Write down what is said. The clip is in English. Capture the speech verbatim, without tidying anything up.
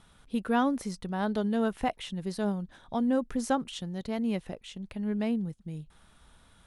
He grounds his demand on no affection of his own, on no presumption that any affection can remain with me.